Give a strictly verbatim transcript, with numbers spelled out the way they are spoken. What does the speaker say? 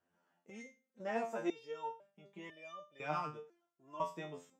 E nessa região em que ele é ampliado, nós temos